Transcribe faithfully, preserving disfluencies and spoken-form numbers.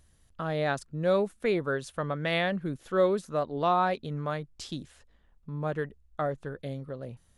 I ask no favors from a man who throws the lie in my teeth," muttered Arthur angrily.